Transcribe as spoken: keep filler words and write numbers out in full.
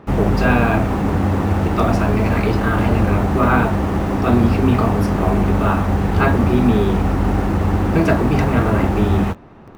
ผมจะติดต่อประสานงานกับทาง เอช อาร์ นะครับว่าตอนนี้คือมีกองทุนสำรองหรือเปล่าถ้าคุณพี่มีเนื่องจากคุณพี่ทำงานมาหลายปี